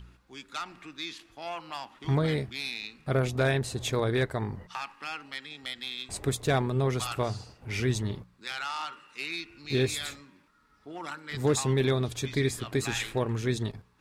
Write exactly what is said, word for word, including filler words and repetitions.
Мы рождаемся человеком спустя множество жизней. Есть восемь миллионов четыреста тысяч форм жизни.